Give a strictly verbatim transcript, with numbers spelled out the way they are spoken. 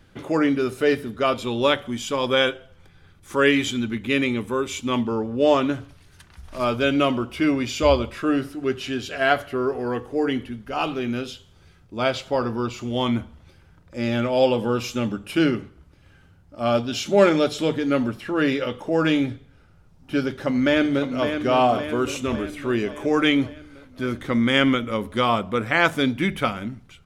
According to the faith of God's elect, we saw that phrase in the beginning of verse number one. Uh, then number two, we saw the truth which is after or according to godliness, last part of verse one and all of verse number two. Uh, this morning, let's look at number three, according to the commandment, commandment of God. Commandment, verse number three, according to the commandment of God. But hath in due time,